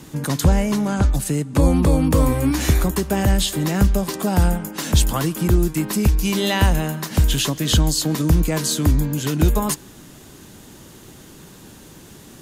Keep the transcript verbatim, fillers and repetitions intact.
Quand toi et moi on fait boum boum boum, quand t'es pas là je fais n'importe quoi. Je prends des kilos des tequila, je chante des chansons d'Oum Kalsoum, je ne pense